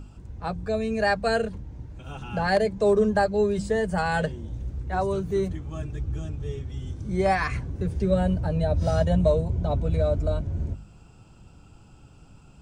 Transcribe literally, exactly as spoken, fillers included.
Upcoming wrapper direct तोडून टाकू विषय झाड. क्या बोलते या फिफ्टी वन आणि आपला आर्यन भाऊ दापोली गावातला.